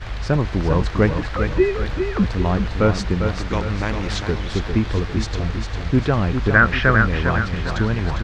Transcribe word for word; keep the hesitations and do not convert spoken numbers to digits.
Some of the world's greatest greatest come to light first in the forgotten manuscripts of people of this time who died without showing their writings to anyone.